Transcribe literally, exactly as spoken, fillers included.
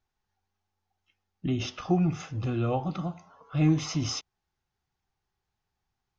Les Schtroumpfs de l'Ordre réussissent.